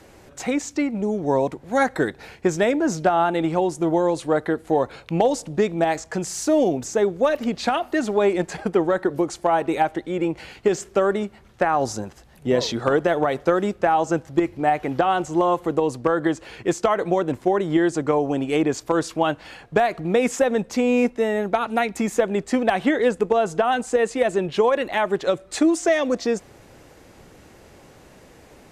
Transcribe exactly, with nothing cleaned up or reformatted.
Tasty new world record. His name is Don, and he holds the world's record for most Big Macs consumed. Say what? He chomped his way into the record books Friday after eating his thirty thousandth. Yes, you heard that right, thirty thousandth Big Mac. And Don's love for those burgers, it started more than forty years ago when he ate his first one back May seventeenth in about nineteen seventy-two. Now here is the buzz. Don says he has enjoyed an average of two sandwiches